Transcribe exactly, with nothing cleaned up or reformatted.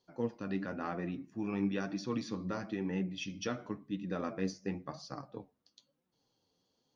Alla raccolta dei cadaveri furono inviati solo i soldati o i medici già colpiti dalla peste in passato.